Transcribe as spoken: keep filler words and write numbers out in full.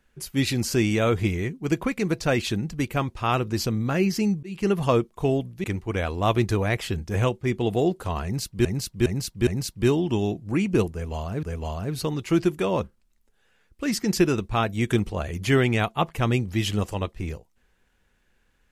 It's Vision C E O here with a quick invitation to become part of this amazing beacon of hope called We Can Put Our Love into Action to help people of all kinds build, build, build or rebuild their lives, their lives on the truth of God. Please consider the part you can play during our upcoming Vision-a-thon appeal.